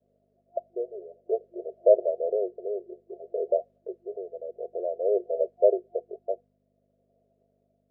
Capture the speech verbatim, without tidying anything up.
seni on tekkinud sarnane reegel eeldustini seda, et inimene peab olema eelnevalt varustatud.